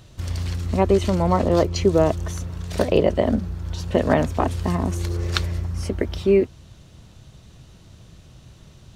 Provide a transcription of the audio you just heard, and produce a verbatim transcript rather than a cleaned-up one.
I got these from Walmart. They're like two bucks for eight of them. Just put random spots in the house. Super cute.